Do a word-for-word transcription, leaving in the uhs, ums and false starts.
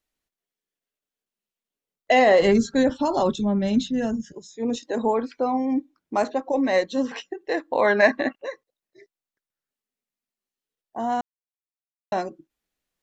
É, é isso que eu ia falar. Ultimamente, as- os filmes de terror estão mais pra comédia do que terror, né? Ah,